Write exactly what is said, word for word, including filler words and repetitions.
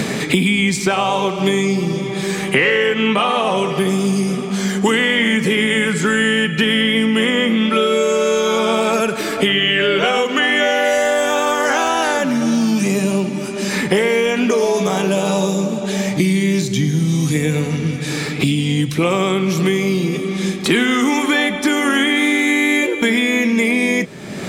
He sought me and bought me with his redeeming blood. He loved me ere I knew him, and all my love is due him. He plunged me to victory beneath